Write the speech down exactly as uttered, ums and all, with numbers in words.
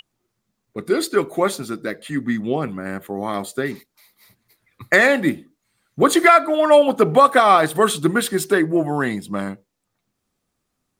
But there's still questions at that Q B one, man, for Ohio State. Andy, what you got going on with the Buckeyes versus the Michigan State Wolverines, man?